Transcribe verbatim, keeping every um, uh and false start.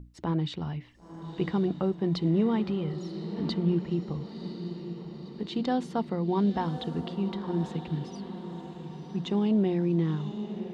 Spanish life, becoming open to new ideas and to new people. But she does suffer one bout of acute homesickness. We join Mary now